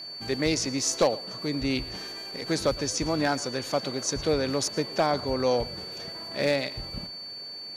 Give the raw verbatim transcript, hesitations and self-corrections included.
Dei mesi di stop, quindi eh, questo a testimonianza del fatto che il settore dello spettacolo è